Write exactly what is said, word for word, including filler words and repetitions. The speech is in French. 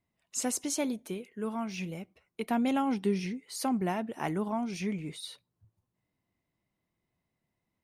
Sa spécialité, l'orange julep, est un mélange de jus semblable à l'orange Julius.